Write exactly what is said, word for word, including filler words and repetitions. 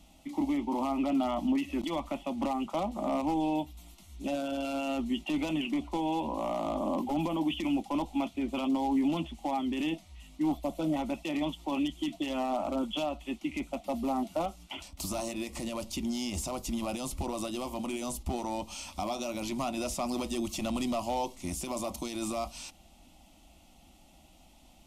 ku rwego ruhangana muri sezo wa Casablanca aho biteganijwe ko agomba no gushyira umukono ku masezerano uyu munsi ku wa mbere y'ubufatanye hagati ya Rayon Sport n'ikipe ya Raja Athletic Casablanca. Tuzahererekanya abakinnyi ese abakinnyi ba Rayon Sport bazajya bava muri Rayon Sport abagaragaje impano idasanzwe bagiye gukina muri Maroc ese bazatwohereza